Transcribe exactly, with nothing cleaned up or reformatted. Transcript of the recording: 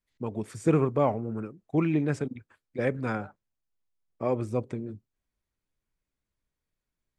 موجود في السيرفر بقى عموما، كل الناس اللي لعبنا. اه بالظبط.